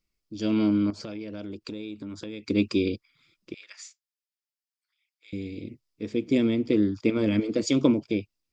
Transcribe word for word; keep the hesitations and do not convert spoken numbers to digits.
Yo no, no sabía darle crédito, no sabía creer que, que era así. Eh, efectivamente el tema de la alimentación como que